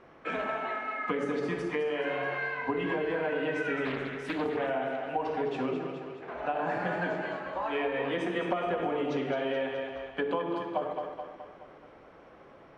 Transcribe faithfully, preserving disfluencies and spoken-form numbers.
Păi să știți că bunica Vera este, sigur că Moș Crăciun, dar este din partea bunicii, care pe tot